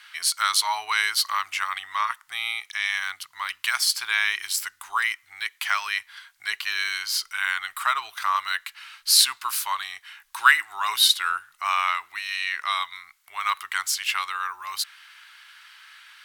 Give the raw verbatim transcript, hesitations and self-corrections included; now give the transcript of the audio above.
As always, I'm Johnny Mockney, and my guest today is the great Nick Kelly. Nick is an incredible comic, super funny, great roaster. Uh, we um, went up against each other at a roast.